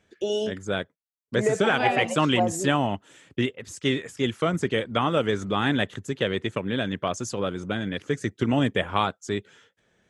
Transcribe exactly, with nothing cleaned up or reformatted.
Et exact. Ben, c'est ça la réflexion de l'émission. Puis, ce, qui est, ce qui est le fun, c'est que dans Love is Blind, la critique qui avait été formulée l'année passée sur Love is Blind à Netflix, c'est que tout le monde était hot, tu sais.